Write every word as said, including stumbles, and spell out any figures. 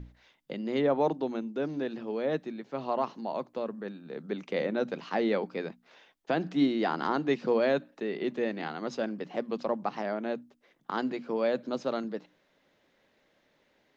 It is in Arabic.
ان هي برضه من ضمن الهوايات اللي فيها رحمة اكتر بال... بالكائنات الحية وكده. فانت يعني عندك هوايات ايه تاني؟ يعني مثلا بتحب تربي حيوانات؟ عندك هوايات مثلا